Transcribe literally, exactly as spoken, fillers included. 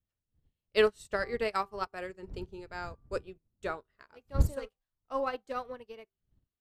It'll start your day off a lot better than thinking about what you don't have. Like, don't say, so, like, oh, I don't want to get a